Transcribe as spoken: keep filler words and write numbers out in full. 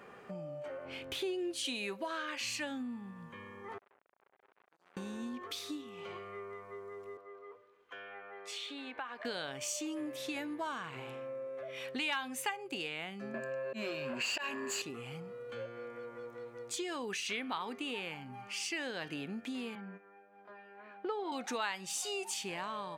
听取蛙声一片。七八个星天外，两三点雨山前。旧时茅店社林边，路转溪桥